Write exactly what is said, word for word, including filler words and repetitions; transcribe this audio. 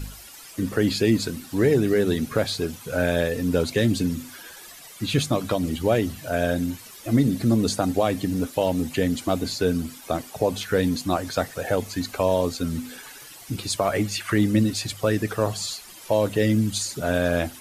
in pre-season. Really, really impressive uh, in those games, and he's just not gone his way. And I mean, you can understand why, given the form of James Maddison. That quad strain's not exactly helped his cause, and I think it's about eighty-three minutes he's played across four games. Uh,